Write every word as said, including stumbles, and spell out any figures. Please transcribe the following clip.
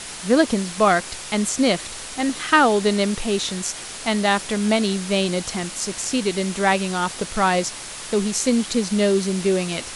Villikins barked and sniffed and howled in impatience, and after many vain attempts succeeded in dragging off the prize, though he singed his nose in doing it.